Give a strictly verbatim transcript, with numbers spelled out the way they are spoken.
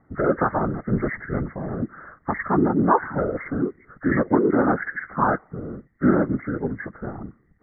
daran investieren wollen. Was kann dann noch helfen, diese ungerechten Streiten irgendwie umzukehren?